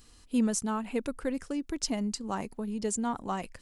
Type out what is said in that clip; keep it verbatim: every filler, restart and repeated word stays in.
He must not hypocritically pretend to like what he does not like.